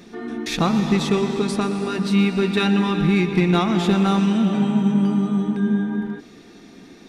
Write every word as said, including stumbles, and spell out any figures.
शांति शोक सर्व जीव जन्म भीति नाशनम